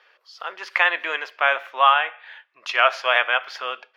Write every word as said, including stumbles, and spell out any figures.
So I'm just kind of doing this by the fly, just so I have an episode